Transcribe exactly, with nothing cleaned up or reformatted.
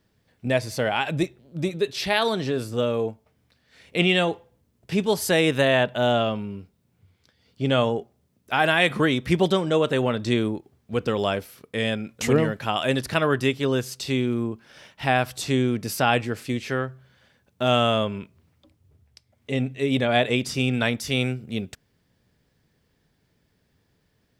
necessary. I, the, the the challenges, though, and you know, people say that, um, you know, and I agree. People don't know what they want to do with their life, and True. when you're in college, and it's kind of ridiculous to have to decide your future, um, in you know at eighteen, nineteen, you know.